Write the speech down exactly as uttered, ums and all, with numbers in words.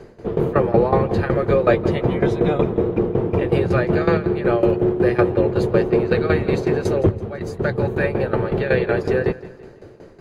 from a long time ago, like ten years ago. And he's like, oh, you know, they had a little display thing. He's like, oh, you see this little white speckle thing? And I'm like, yeah, you know, I see that.